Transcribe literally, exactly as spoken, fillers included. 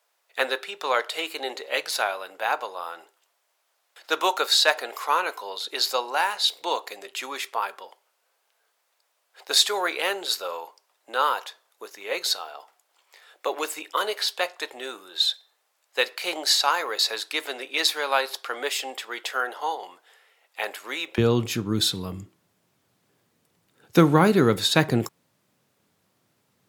and the people are taken into exile in Babylon. The book of Second Chronicles is the last book in the Jewish Bible. The story ends, though, not with the exile, but with the unexpected news that King Cyrus has given the Israelites permission to return home and rebuild Jerusalem. The writer of Second